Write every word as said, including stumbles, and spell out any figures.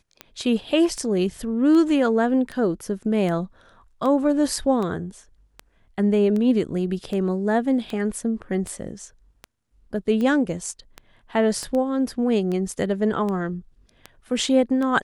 She hastily threw the eleven coats of mail over the swans, and they immediately became eleven handsome princes. But the youngest had a swan's wing instead of an arm, for she had not